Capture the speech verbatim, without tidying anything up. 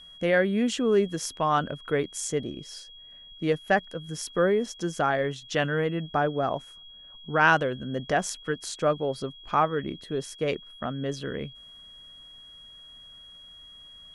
They are usually the spawn of great cities, the effect of the spurious desires generated by wealth, rather than the desperate struggles of poverty to escape from misery.